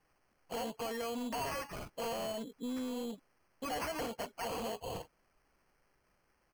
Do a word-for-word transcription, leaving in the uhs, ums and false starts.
en Colombia, eh, y brevemente, eh,